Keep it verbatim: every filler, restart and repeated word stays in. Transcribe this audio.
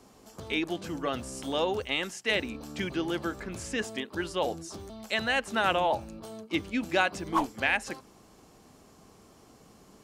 able to run slow and steady to deliver consistent results. And that's not all. If you've got to move massive